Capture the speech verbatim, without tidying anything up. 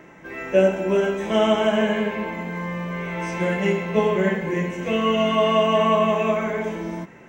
that when man's turning covered with scars,